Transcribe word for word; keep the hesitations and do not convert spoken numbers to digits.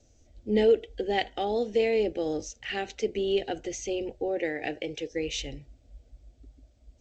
Note that all variables have to be of the same order of integration.